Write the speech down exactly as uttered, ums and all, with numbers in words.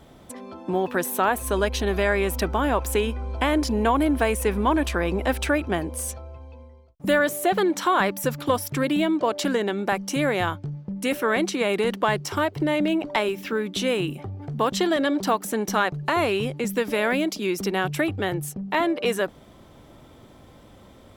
more precise selection of areas to biopsy, and non-invasive monitoring of treatments. There are seven types of Clostridium botulinum bacteria, differentiated by type naming A through G. Botulinum toxin type A is the variant used in our treatments and is a